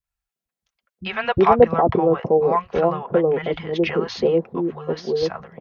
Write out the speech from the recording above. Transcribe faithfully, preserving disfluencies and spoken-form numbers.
Even the popular poet Longfellow admitted his jealousy of Willis' salary.